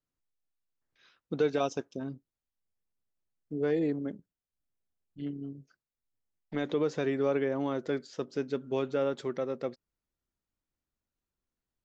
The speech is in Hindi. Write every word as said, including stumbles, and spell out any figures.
उधर जा सकते हैं। वही मैं हम्म, मैं तो बस हरिद्वार गया हूँ आज तक, सबसे जब बहुत ज्यादा छोटा था तब